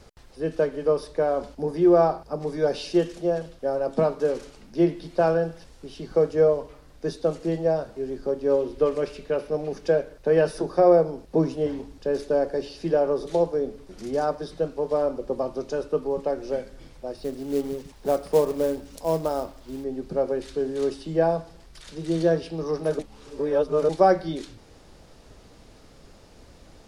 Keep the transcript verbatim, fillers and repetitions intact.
Zyta Gilowska mówiła, a mówiła świetnie, miała naprawdę wielki talent, jeśli chodzi o wystąpienia, jeżeli chodzi o zdolności krasnomówcze, to ja słuchałem później często jakaś chwila rozmowy, ja występowałem, bo to bardzo często było tak, że właśnie w imieniu Platformy ona, w imieniu Prawa i Sprawiedliwości ja, wydzielaliśmy różnego uwagi.